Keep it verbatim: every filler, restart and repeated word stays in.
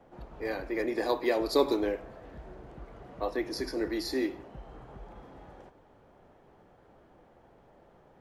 Yeah, I think I need to help you out with something there. I'll take the six hundred B C.